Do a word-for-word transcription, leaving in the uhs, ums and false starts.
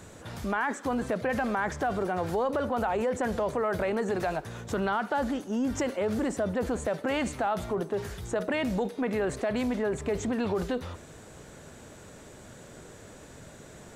மேக்ஸ்க்கு வந்து செப்பரேட்டாக maths staff இருக்காங்க. வேர்பலுக்கு வந்து ஐஎல்ஸ் அண்ட் டோஃபலோட ட்ரைனர்ஸ் இருக்காங்க. So நாட்டாக்கு each and every சப்ஜெக்ட்ஸும் separate staffs கொடுத்து separate book material, study material, sketch material கொடுத்து